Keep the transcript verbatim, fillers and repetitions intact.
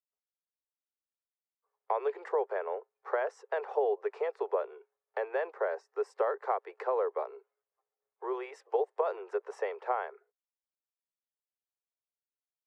On the control panel, press and hold the Cancel button, and then press the Start Copy Color button. Release both buttons at the same time.